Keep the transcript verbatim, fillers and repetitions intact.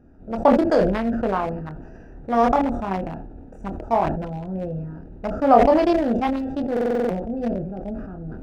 แล้วคนที่ตื่นนั่นคือเรานะคะเราต้องคอยแบบซัพพอร์ตน้องอะไรอย่างเงี้ยแล้วคือเราก็ไม่ได้มีแค่หน้าที่ดูเราก็มีอย่างอื่นที่เราต้องทำอ่ะ